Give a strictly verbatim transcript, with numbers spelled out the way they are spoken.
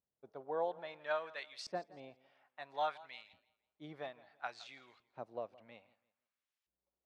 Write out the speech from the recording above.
that the world may know that you sent me and loved me, even as you have loved me.